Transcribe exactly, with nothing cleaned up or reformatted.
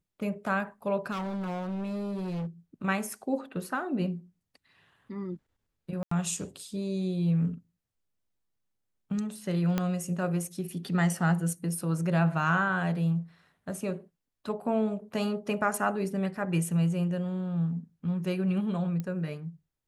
tentar colocar um nome mais curto, sabe? Hum. Eu acho que, não sei, um nome assim, talvez que fique mais fácil das pessoas gravarem. Assim, eu tô com, tem, tem passado isso na minha cabeça, mas ainda não, não veio nenhum nome também.